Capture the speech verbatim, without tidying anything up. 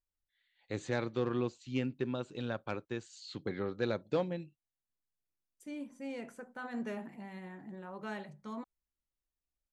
Ese ardor lo siente más en la parte superior del abdomen. Sí, sí, exactamente. Eh, en la boca del estómago.